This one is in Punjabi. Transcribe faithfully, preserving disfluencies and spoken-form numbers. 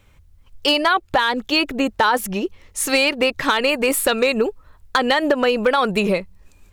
ਇਨ੍ਹਾਂ ਪੈਨਕੇਕ ਦੀ ਤਾਜ਼ਗੀ ਸਵੇਰ ਦੇ ਖਾਣੇ ਦੇ ਸਮੇਂ ਨੂੰ ਅਨੰਦਮਈ ਬਣਾਉਂਦੀ ਹੈ।